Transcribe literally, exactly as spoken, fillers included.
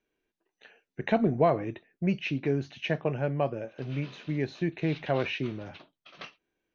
Becoming worried, Michi goes to check on her mother and meets Ryosuke Kawashima.